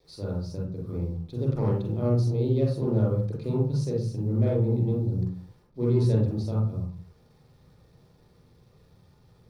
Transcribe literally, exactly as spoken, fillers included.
Sir, said the Queen, to the point, and answer me yes or no. If the King persists in remaining in England, will you send him succour?